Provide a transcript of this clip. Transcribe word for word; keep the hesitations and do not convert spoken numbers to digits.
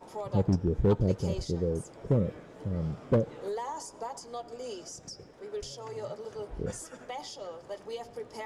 product applications. Um, but Last but not least, we will show you a little special that we have prepared.